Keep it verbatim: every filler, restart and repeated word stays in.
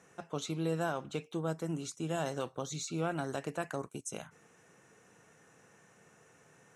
Posible da objektu baten distira edo posizioan aldaketak aurkitzea.